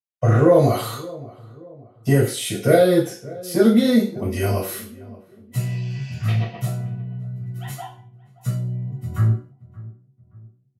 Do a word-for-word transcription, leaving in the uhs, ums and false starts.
Промах. Текст читает Сергей Уделов.